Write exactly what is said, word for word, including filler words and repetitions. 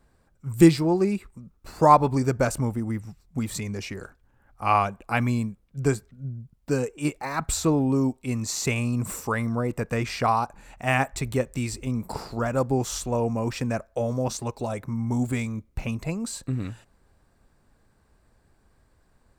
visually, probably the best movie we've we've seen this year. Uh, I mean, the the absolute insane frame rate that they shot at to get these incredible slow motion that almost look like moving paintings. Mm-hmm.